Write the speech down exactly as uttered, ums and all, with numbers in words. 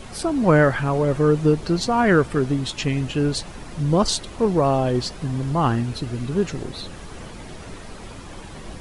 Somewhere, however, the desire for these changes must arise in the minds of individuals.